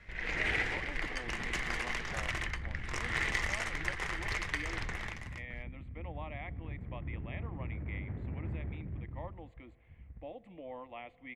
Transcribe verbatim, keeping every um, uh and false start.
And there's been a lot of accolades about the Atlanta running game. So what does that mean for the Cardinals? Because Baltimore last week